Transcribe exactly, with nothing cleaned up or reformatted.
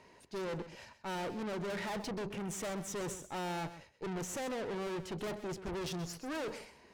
did, uh, you know, there had to be consensus uh, in the Senate in order to get these provisions through.